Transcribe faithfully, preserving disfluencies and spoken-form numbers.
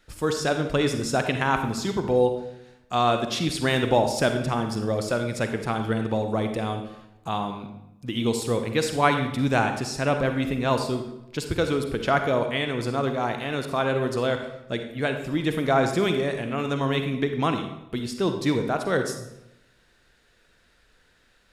First seven plays of the second half in the Super Bowl, uh, the Chiefs ran the ball seven times in a row, seven consecutive times, ran the ball right down um, the Eagles' throat. And guess why you do that? To set up everything else. So just because it was Pacheco and it was another guy and it was Clyde Edwards-Helaire, like you had three different guys doing it and none of them are making big money, but you still do it. That's where it's